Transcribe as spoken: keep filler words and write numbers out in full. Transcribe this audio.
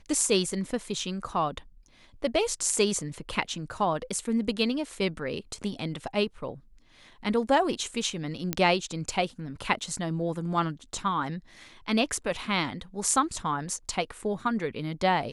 The season for fishing cod. The best season for catching cod is from the beginning of February to the end of April. And although each fisherman engaged in taking them catches no more than one at a time, an expert hand will sometimes take four hundred in a day.